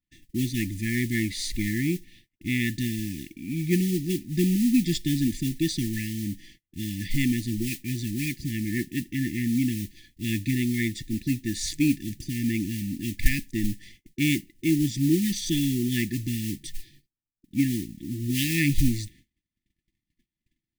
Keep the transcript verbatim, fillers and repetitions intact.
was like very, very scary. And, uh, you know, the, the movie just doesn't focus around uh, him as a as a rock climber it, it, and, and, you know, uh, getting ready to complete this feat of climbing um, a captain. It, it was more so, like, about, you know, why he's